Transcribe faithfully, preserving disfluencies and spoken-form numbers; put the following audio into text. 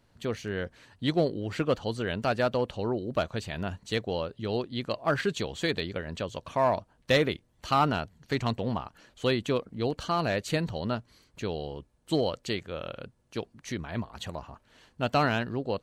就是一共五十个投资人，大家都投入五百块钱呢，结果由一个二十九岁的一个人叫做 Carl Daly， 他呢非常懂马，所以就由他来牵头呢，就做这个就去买马去了哈。那当然，如果